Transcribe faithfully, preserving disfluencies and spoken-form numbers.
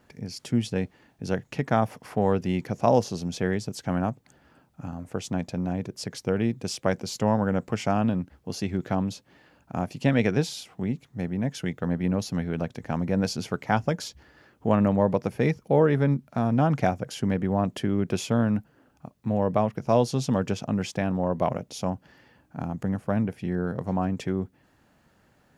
is Tuesday, is our kickoff for the Catholicism series that's coming up. Um, first night tonight at six thirty. Despite the storm, we're going to push on, and we'll see who comes. Uh, if you can't make it this week, maybe next week, or maybe you know somebody who would like to come. Again, this is for Catholics who want to know more about the faith, or even uh, non-Catholics who maybe want to discern more about Catholicism or just understand more about it. So uh, bring a friend if you're of a mind to